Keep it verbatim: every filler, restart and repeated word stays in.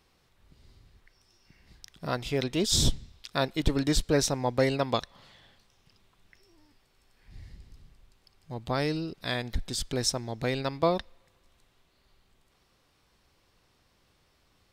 and here it is, and it will display some mobile number, mobile and display some mobile number.